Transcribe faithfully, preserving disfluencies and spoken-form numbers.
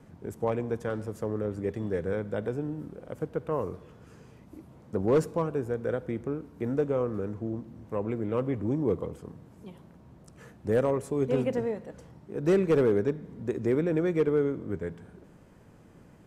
spoiling the chance of someone else getting there. That doesn't affect at all. The worst part is that there are people in the government who probably will not be doing work also. Yeah. They are also. They'll get away with it. They'll get away with it. They, they will anyway get away with it.